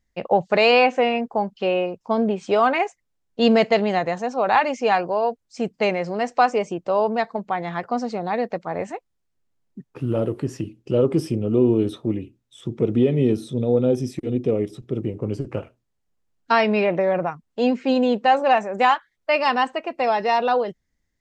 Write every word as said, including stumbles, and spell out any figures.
ofrecen, con qué condiciones, y me terminas de asesorar. Y si algo, si tenés un espaciecito, me acompañas al concesionario, ¿te parece? Claro que sí, claro que sí, no lo dudes, Juli. Súper bien y es una buena decisión y te va a ir súper bien con ese carro. Ay, Miguel, de verdad, infinitas gracias. Ya te ganaste que te vaya a dar la vuelta.